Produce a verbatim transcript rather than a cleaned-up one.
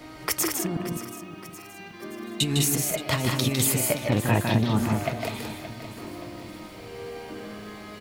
重性、耐久性、それから機能性。